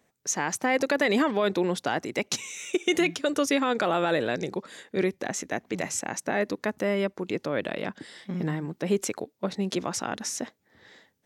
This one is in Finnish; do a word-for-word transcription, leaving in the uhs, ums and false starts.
säästää etukäteen. Ihan voin tunnustaa, että itsekin, itsekin on tosi hankala välillä niin kuin yrittää sitä, että pitäisi säästää etukäteen ja budjetoida ja, mm. ja näin. Mutta hitsi, kun olisi niin kiva saada se